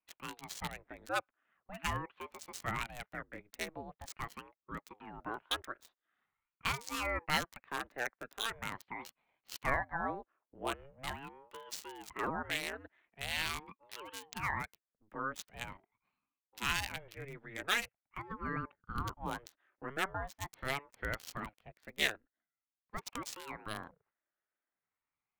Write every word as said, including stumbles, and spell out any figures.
Spring is setting things up. We heard Kansas Society at their big table discussing what to do about Huntress. As they are about to contact the Time Masters, Stargirl, one million D C's Our Man, and Judy Garrick burst in. Guy and Judy reunite, and the world, all at once, remembers the ten fifth sidekicks again. Let's go see him now.